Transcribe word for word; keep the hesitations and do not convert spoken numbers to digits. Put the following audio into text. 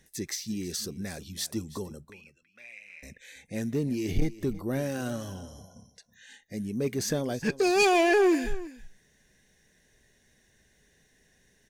Six years from now, you still gonna be the man. And then you hit the ground and you make it sound like, ah!